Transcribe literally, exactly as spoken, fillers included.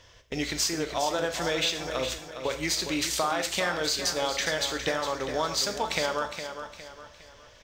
And you can see that all that information of what used to be five cameras is now transferred down onto one simple camera.